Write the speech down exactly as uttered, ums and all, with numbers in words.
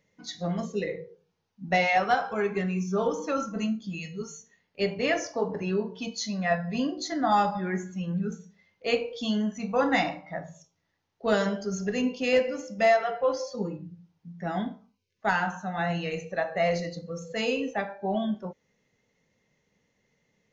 Vamos ler. Bela organizou seus brinquedos e descobriu que tinha vinte e nove ursinhos e quinze bonecas. Quantos brinquedos Bela possui? Então, façam aí a estratégia de vocês, a conta.